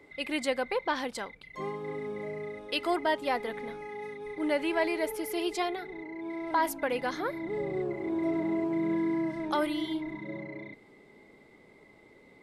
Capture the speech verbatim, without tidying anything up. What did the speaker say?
एकरे जगह पे बाहर जाओगी। एक और बात याद रखना, वो नदी वाली रास्ते से ही जाना, पास पड़ेगा। हाँ, और ये